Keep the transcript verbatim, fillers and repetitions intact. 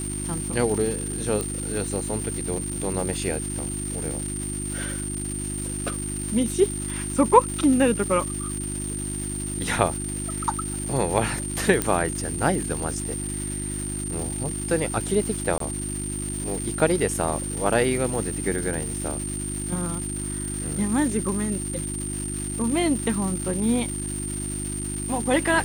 ちゃんと。いや俺じゃあじゃあさその時どどんな飯やったの俺は。飯？そこ気になるところ。いや、もう笑ってる場合じゃないぞマジで。もう本当に呆れてきたわ。もう怒りでさ笑いがもう出てくるぐらいにさ。うん。いやマジごめんって。ごめんって本当に。もうこれから